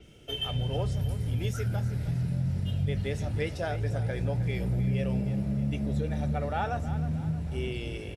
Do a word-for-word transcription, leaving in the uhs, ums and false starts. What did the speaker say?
amorosa, ilícita. Desde esa fecha desencadenó que hubieron discusiones acaloradas. Eh,